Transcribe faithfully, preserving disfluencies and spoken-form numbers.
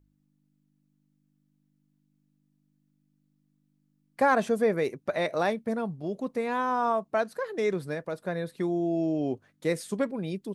Cara, deixa eu ver, velho. É, lá em Pernambuco tem a Praia dos Carneiros, né? Praia dos Carneiros que o que é super bonito,